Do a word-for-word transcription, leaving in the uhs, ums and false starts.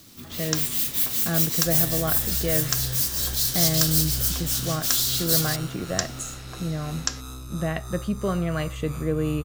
Um, because I have a lot to give, and just want to remind you that, you know, that the people in your life should really